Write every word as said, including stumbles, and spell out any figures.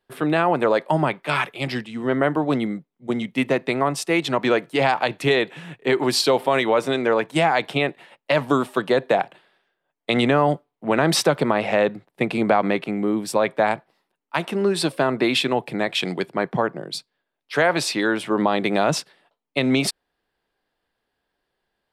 from now and they're like, oh my God, Andrew, do you remember when you when you did that thing on stage? And I'll be like, yeah, I did. It was so funny, wasn't it? And they're like, yeah, I can't ever forget that. And you know, when I'm stuck in my head thinking about making moves like that, I can lose a foundational connection with my partners. Travis here is reminding us, and me